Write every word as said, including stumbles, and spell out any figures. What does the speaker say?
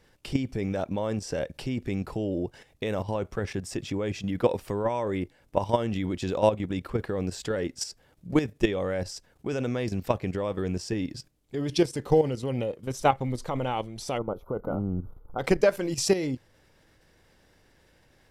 keeping that mindset, keeping cool in a high-pressured situation. You've got a Ferrari behind you, which is arguably quicker on the straights, with D R S, with an amazing fucking driver in the seats. It was just the corners, wasn't it? Verstappen was coming out of them so much quicker. Mm. I could definitely see